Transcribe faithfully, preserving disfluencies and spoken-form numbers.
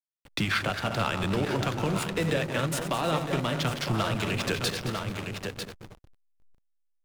Die Stadt hatte eine Notunterkunft in der Ernst-Barlach-Gemeinschaftsschule eingerichtet.